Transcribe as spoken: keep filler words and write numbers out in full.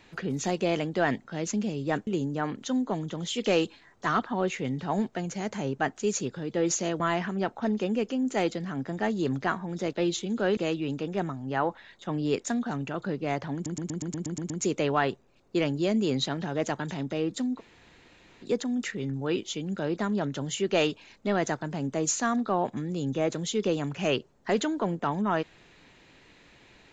權勢嘅領導人，佢喺星期日連任中共總書記，打破傳統，並且提拔支持佢對社會陷入困境嘅經濟進行更加嚴格控制被選舉嘅願景嘅盟友，從而增強咗佢嘅統治地位。二零二一年上台嘅習近平被中共一中全會選舉擔任總書記，呢位習近平第三個五年嘅總書記任期，喺中共黨內